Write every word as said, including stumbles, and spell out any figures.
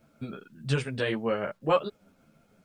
Judgment Day were well.